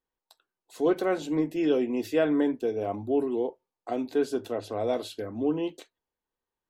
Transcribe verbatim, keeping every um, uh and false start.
Fue transmitido inicialmente de Hamburgo antes de trasladarse a Múnich